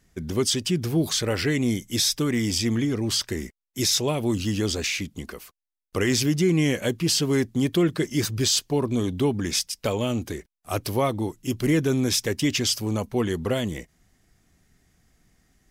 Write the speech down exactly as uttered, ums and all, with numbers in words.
двадцати двух сражений истории земли русской и славу ее защитников. Произведение описывает не только их бесспорную доблесть, таланты, отвагу и преданность Отечеству на поле брани,